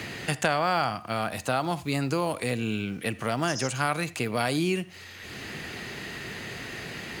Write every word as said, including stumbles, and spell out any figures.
Estaba, uh, estábamos viendo el, el programa de George Harris, que va a ir